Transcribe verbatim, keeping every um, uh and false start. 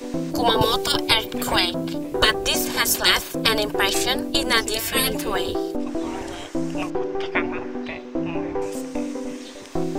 Kumamoto earthquake, but this has left an impression in a different way.